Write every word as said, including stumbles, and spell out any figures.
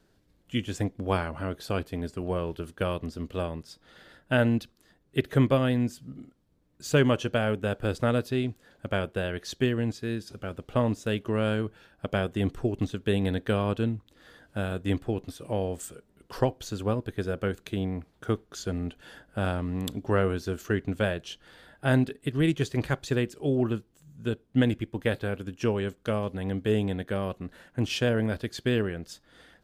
you just think, wow, how exciting is the world of gardens and plants. And it combines so much about their personality, about their experiences, about the plants they grow, about the importance of being in a garden, uh, the importance of crops as well, because they're both keen cooks and um, growers of fruit and veg. And it really just encapsulates all of that many people get out of the joy of gardening and being in a garden and sharing that experience.